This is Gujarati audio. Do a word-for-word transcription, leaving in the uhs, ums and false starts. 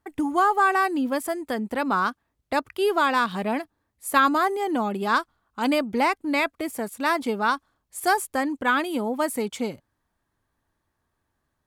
ઢુવાવાળા નિવસનતંત્રમાં ટપકીવાળા હરણ, સામાન્ય નોળિયા અને બ્લેક-નેપ્ડ સસલા જેવા સસ્તન પ્રાણીઓ વસે છે.